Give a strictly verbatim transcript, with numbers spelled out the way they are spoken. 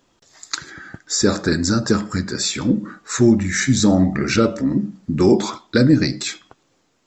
Certaines interprétations font du Fusang le Japon, d'autres l'Amérique.